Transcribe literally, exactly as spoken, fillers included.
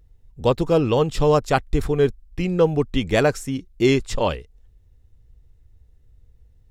গতকাল লঞ্চ হওয়া চারটে ফোনের তিন নম্বরটি গ্যালাক্সি এ ছয়